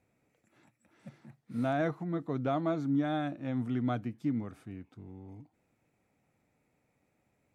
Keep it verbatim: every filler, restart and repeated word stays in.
να έχουμε κοντά μας μια εμβληματική μορφή του